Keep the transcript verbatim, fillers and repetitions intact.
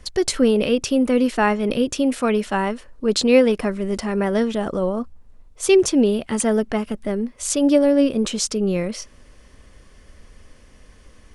Between eighteen thirty-five and eighteen forty-five, which nearly cover the time I lived at Lowell, seem to me, as I look back at them, singularly interesting years.